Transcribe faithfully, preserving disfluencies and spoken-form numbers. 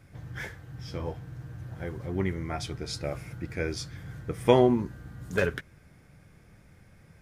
So I, I wouldn't even mess with this stuff because the foam that it